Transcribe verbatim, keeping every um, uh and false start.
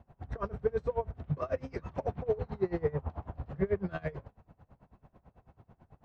Trying to finish off, buddy. Oh, yeah. Good night.